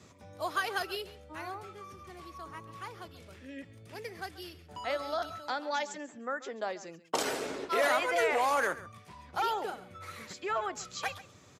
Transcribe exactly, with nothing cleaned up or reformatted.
Oh, hi, Huggy. I don't think this is gonna be so happy. Hi, Huggy. But when did Huggy? Hey, look, so unlicensed merchandising. Here, oh, I'm gonna do water. Oh, yo, it's Chica.